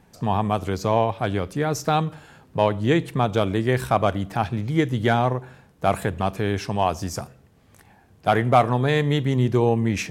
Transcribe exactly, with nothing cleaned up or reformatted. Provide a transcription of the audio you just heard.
محمد رضا حیاتی هستم با یک مجله خبری تحلیلی دیگر در خدمت شما عزیزان. در این برنامه می‌بینید و می‌شنوید